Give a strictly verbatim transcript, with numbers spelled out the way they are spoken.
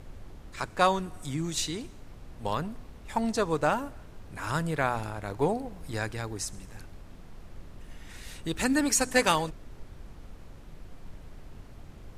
가까운 이웃이 먼 형제보다 나으니라 라고 이야기하고 있습니다. 이 팬데믹 사태 가운데